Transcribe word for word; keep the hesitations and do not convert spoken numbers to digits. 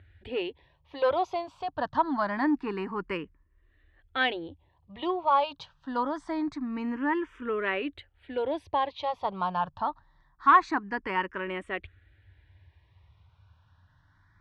मध्ये फ्लोरोसेन्सचे प्रथम वर्णन केले होते आणि blue white fluorescent mineral fluoride फ्लोरोस्पारच्या सन्मानार्थ हा शब्द तयार करण्यासाठी